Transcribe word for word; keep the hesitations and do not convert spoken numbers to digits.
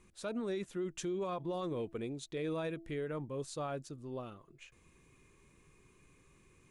Suddenly, through two oblong openings, daylight appeared on both sides of the lounge.